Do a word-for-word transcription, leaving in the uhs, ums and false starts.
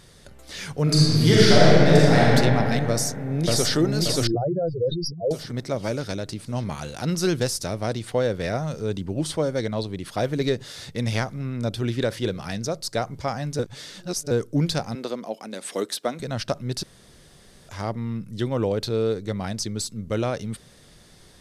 Und wir steigen mit einem Thema ein, was nicht so schön ist, so leider Gottes auch mittlerweile relativ normal. An Silvester war die Feuerwehr, die Berufsfeuerwehr, genauso wie die Freiwillige in Herten natürlich wieder viel im Einsatz. Es gab ein paar Einsätze, äh, unter anderem auch an der Volksbank in der Stadtmitte haben junge Leute gemeint, sie müssten Böller impfen.